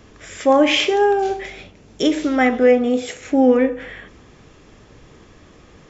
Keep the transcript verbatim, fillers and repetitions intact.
For sure, if my brain is full,